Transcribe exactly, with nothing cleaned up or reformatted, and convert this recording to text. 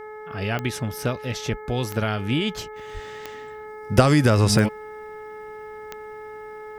A ja by som chcel ešte pozdraviť Davida zo Sen...